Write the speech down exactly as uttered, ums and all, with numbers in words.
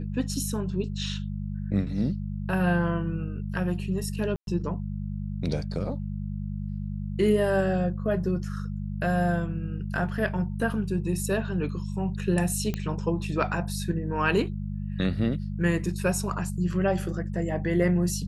petits sandwichs Mmh. euh, avec une escalope dedans. D'accord. Et euh, quoi d'autre? Euh, après, en termes de dessert, le grand classique, l'endroit où tu dois absolument aller. Mmh. Mais de toute façon, à ce niveau-là, il faudrait que tu ailles à Belém aussi